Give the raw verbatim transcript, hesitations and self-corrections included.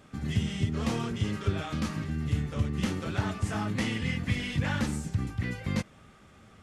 Dito, dito lang, dito, dito lang sa Pilipinas.